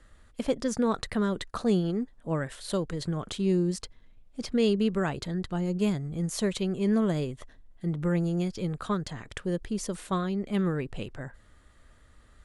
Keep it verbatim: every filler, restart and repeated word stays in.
If it does not come out clean, or if soap is not used, it may be brightened by again inserting in the lathe and bringing it in contact with a piece of fine emery paper.